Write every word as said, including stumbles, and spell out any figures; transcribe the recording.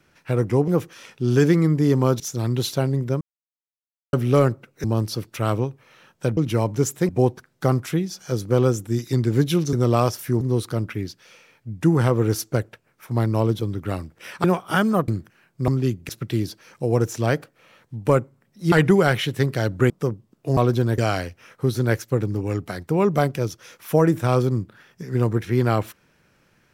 had a global of living in the emergence and understanding them. I've learned in months of travel that will job this thing, both countries as well as the individuals in the last few of those countries do have a respect for my knowledge on the ground. You know, I'm not normally expertise or what it's like, but I do actually think I bring the knowledge in a guy who's an expert in the World Bank. The World Bank has forty thousand, you know, between our